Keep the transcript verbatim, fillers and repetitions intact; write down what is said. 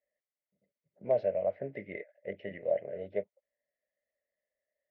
Más a la gente que hay que ayudarla y hay que